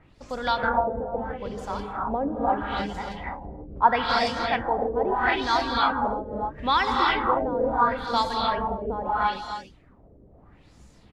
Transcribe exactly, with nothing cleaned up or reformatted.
பொருளாதார போலீசார் மனு அளித்தனர். அதைத் தொடர்ந்து தற்போது ஹரிசன் நான்கு நாட்களும் மாலத்தீவில் ஒரு நாள் காவல் வைத்து விசாரித்தார்.